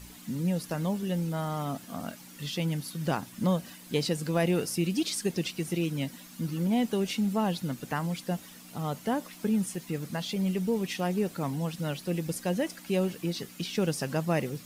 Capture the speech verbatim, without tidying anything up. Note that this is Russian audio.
не установлено решением суда. Но я сейчас говорю с юридической точки зрения, но для меня это очень важно, потому что а, так, в принципе, в отношении любого человека можно что-либо сказать, как я уже я еще раз оговариваюсь,